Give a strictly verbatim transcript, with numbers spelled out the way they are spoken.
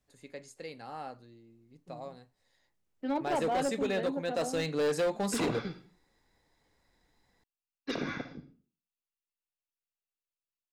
tu fica destreinado e, e tal, uhum. né? Mas eu consigo ler documentação em inglês, eu consigo.